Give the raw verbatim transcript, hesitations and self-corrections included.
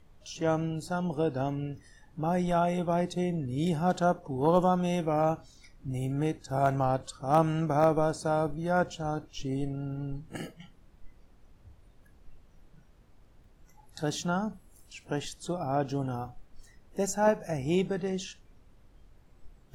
Shyam samhridam mayaivaite nihata purvameva nimittan matram bhavasavyachachin. Krishna spricht zu Arjuna: Deshalb erhebe dich